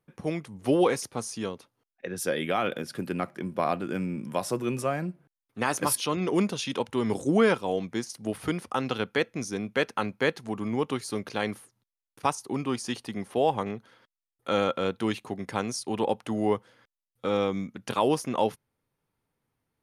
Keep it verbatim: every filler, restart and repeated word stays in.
Punkt, wo es passiert. Ey, das ist ja egal. Es könnte nackt im Bade, im Wasser drin sein. Na, es, es macht schon einen Unterschied, ob du im Ruheraum bist, wo fünf andere Betten sind, Bett an Bett, wo du nur durch so einen kleinen, fast undurchsichtigen Vorhang äh, äh, durchgucken kannst, oder ob du ähm, draußen auf